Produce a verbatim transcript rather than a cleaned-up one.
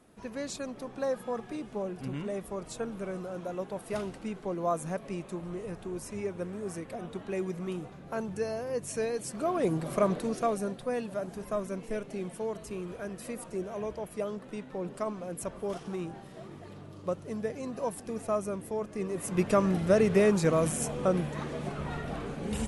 Motivation to play for people, to mm-hmm. play for children, and a lot of young people was happy to to see the music and to play with me. And uh, it's uh, it's going from two thousand twelve and two thousand thirteen, fourteen, and fifteen. A lot of young people come and support me. But in the end of two thousand fourteen, it's become very dangerous, and